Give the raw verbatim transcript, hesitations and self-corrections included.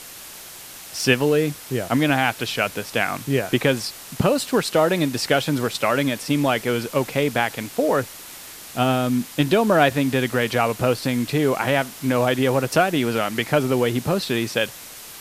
civilly, yeah. I'm going to have to shut this down. Yeah. Because posts were starting and discussions were starting. It seemed like it was okay back and forth. Um, and Domer, I think, did a great job of posting, too. I have no idea what side he was on because of the way he posted. He said,